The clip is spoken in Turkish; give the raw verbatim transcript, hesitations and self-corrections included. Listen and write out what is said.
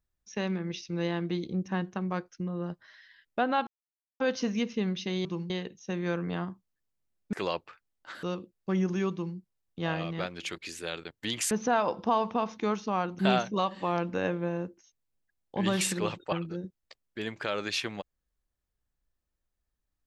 sevmemiştim de yani bir internetten baktığımda da. Ben daha böyle çizgi film şeyi diye seviyorum ya. Club. Bayılıyordum Aa, yani. ben de çok izlerdim. Wings, Mesela Powerpuff Girls vardı, Winx ha, Club vardı, evet. O da Wings aşırı Club vardı. güzeldi. Benim kardeşim var.